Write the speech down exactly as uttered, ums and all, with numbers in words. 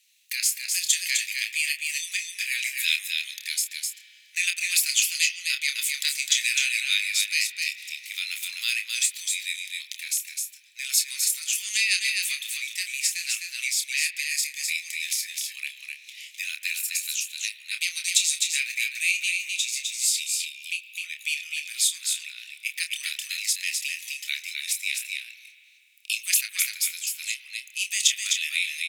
per cercare di capire come realizzare un podcast. Nella prima stagione abbiamo affrontato in generale vari aspetti che vanno a formare e costruire il podcast. Nella seconda stagione abbiamo fatto delle interviste ad alcuni esperti e esponenti del settore. Nella terza stagione abbiamo deciso di dare dei brevi e concisi consigli, piccole pillole personali e catturate dagli esperti incontrati in questi anni. In questa quarta stagione invece parleremo